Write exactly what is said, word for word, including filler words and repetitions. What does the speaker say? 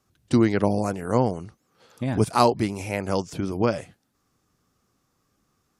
doing it all on your own yeah. without being handheld through the way.